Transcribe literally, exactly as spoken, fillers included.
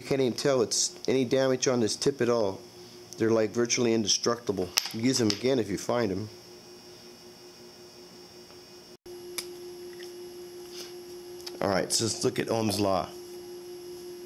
You can't even tell it's any damage on this tip at all. They're like virtually indestructible. Use them again if you find them. Alright, so let's look at Ohm's law.